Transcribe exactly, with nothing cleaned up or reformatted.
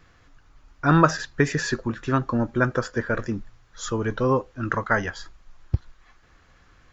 Ambas especies se cultivan como plantas de jardín, sobre todo en rocallas.